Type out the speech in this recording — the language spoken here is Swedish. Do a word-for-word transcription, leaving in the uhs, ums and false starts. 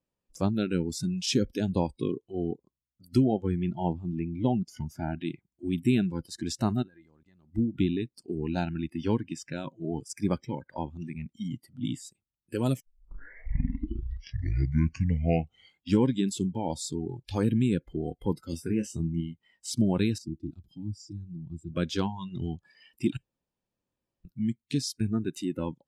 utvandrade och sen köpte jag en dator, och då var ju min avhandling långt från färdig, och idén var att jag skulle stanna där i Georgien och bo billigt och lära mig lite georgiska och skriva klart avhandlingen i Tbilisi. Det var alla f- Så då hade jag kunnat ha Georgien som bas och ta er med på podcastresan i småresor till Abkhazien och Azerbaijan och till mycket spännande tid av